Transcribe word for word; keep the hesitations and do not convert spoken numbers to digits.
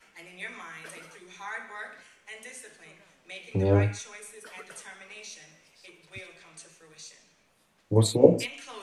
And in your mind, and through hard work and discipline, making the yeah. right choices and determination, it will come to fruition. What's that? In closing,